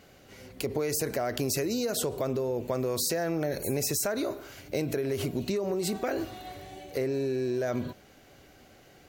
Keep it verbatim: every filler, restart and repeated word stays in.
que puede ser cada quince días o cuando, cuando sea necesario, entre el Ejecutivo Municipal, el, la